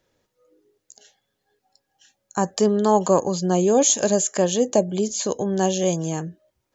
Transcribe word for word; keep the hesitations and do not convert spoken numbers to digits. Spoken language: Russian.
а ты много узнаешь расскажи таблицу умножения